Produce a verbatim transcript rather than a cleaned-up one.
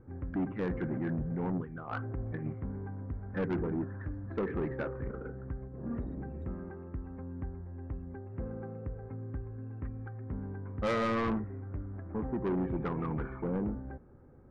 be a character that you're normally not, and everybody's socially accepting of it. Um, most people usually don't know my friend.